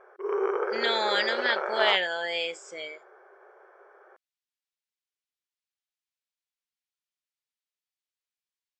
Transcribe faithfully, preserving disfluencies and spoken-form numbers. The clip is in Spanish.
No, no me acuerdo de ese.